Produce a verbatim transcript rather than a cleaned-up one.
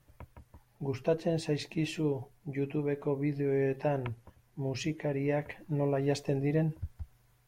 Gustatzen zaizkizu YouTubeko bideoetan musikariak nola janzten diren?